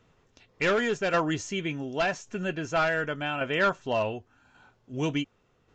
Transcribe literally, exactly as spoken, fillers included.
Areas that are receiving less than the desired amount of airflow will be